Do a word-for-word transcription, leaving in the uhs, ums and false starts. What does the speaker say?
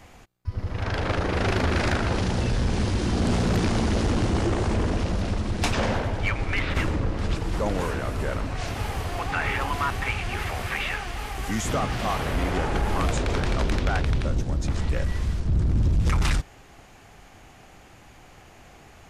You missed him. Don't worry, I'll get him. What the hell am I paying you for, Fisher? If you stop talking, maybe I can concentrate. I'll be back in touch once he's dead.